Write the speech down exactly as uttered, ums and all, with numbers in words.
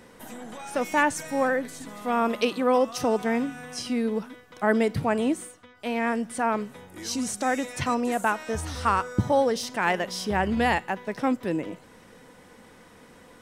So fast forward from eight-year-old children to our mid-twenties, and um, she started to tell me about this hot Polish guy that she had met at the company.